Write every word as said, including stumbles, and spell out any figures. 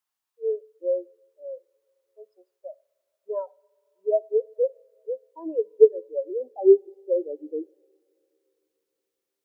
Here is a pencil sketch. Now, yeah, there's, there's, there's plenty of glitter here. Even if I use a straight edge, there's